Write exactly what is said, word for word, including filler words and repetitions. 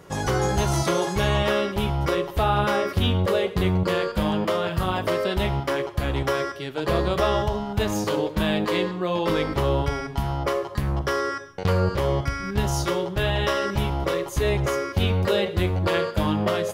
This old man, he played five. He played knick-knack on my hive. With a knick-knack, paddywhack, give a dog a bone. This old man came rolling home. This old man, he played six. He played knick-knack on my